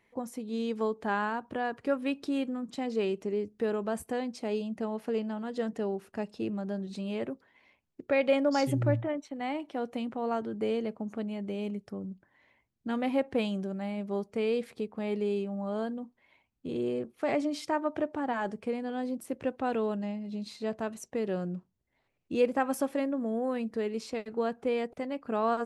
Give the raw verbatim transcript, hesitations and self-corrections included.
Consegui voltar pra porque eu vi que não tinha jeito, ele piorou bastante, aí então eu falei: "Não, não adianta eu ficar aqui mandando dinheiro e perdendo o mais Sim. importante, né, que é o tempo ao lado dele, a companhia dele e tudo". Não me arrependo, né, voltei, fiquei com ele um ano e foi a gente estava preparado, querendo ou não, a gente se preparou, né, a gente já estava esperando. E ele estava sofrendo muito, ele chegou a ter até necrose